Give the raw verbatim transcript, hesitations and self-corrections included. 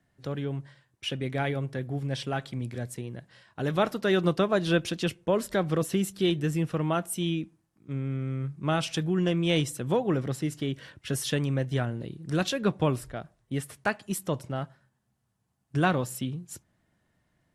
terytorium przebiegają te główne szlaki migracyjne. Ale warto tutaj odnotować, że przecież Polska w rosyjskiej dezinformacji ma szczególne miejsce w ogóle w rosyjskiej przestrzeni medialnej. Dlaczego Polska jest tak istotna dla Rosji